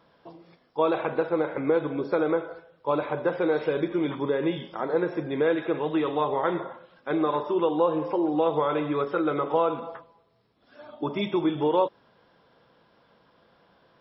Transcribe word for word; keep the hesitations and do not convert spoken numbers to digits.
قال حدثنا حماد بن سلمة قال حدثنا ثابت البناني عن أنس بن مالك رضي الله عنه أن رسول الله صلى الله عليه وسلم قال: أتيت بالبراق